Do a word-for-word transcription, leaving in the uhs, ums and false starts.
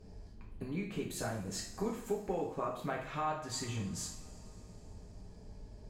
And you keep saying this. Good football clubs make hard decisions.